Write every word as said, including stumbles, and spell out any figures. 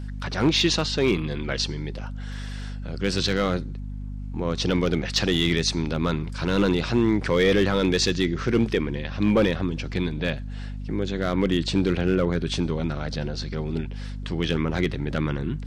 가장 시사성이 있는 말씀입니다. 그래서 제가 뭐 지난번에도 몇 차례 얘기를 했습니다만 가난한 이 한 교회를 향한 메시지 흐름 때문에 한 번에 하면 좋겠는데 뭐 제가 아무리 진도를 하려고 해도 진도가 나가지 않아서 오늘 두 구절만 하게 됩니다만은